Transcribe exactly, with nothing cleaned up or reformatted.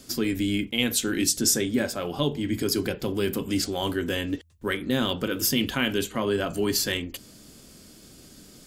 the answer is to say, yes, I will help you because you'll get to live at least longer than right now. But at the same time, there's probably that voice saying,